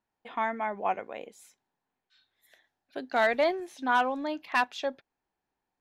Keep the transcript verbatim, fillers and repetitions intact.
harm our waterways. The gardens not only capture